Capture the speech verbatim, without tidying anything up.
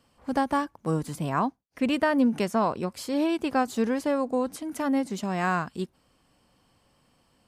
후다닥 모여주세요. 그리다님께서 역시 헤이디가 줄을 세우고 칭찬해 주셔야 이